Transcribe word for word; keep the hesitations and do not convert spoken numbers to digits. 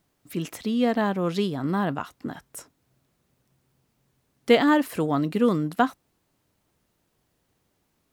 filtrerar och renar vattnet. Det är från grundvattnet